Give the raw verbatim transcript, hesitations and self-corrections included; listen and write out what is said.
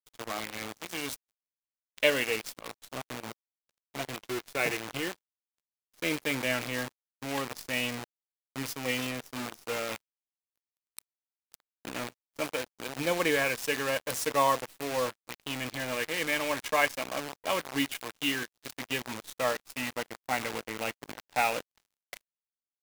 around here. These are just everyday smokes. Nothing, nothing too exciting here. Same thing down here. More of the same. Miscellaneous is, uh, you know, something. Nobody had a cigarette, a cigar before they came in here and they're like, hey man, I want to try something. I would, I would reach for here just to give them a start, see if I could find out what they like in their palate.